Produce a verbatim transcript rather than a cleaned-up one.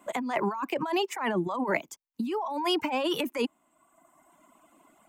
and let Rocket Money try to lower it. You only pay if they